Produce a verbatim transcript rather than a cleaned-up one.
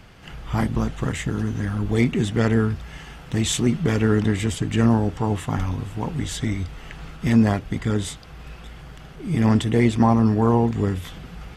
high blood pressure, their weight is better, they sleep better. There's just a general profile of what we see in that, because, you know, in today's modern world with